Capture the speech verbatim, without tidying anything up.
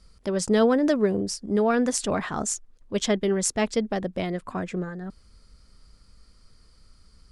There was no one in the rooms, nor in the storehouse, which had been respected by the band of Quadrumano.